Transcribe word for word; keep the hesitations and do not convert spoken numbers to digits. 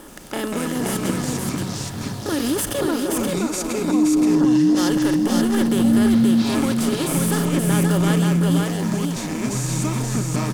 ambulance मरीज के माल करते हुए देखकर मुझे सख्त नागवार नागवार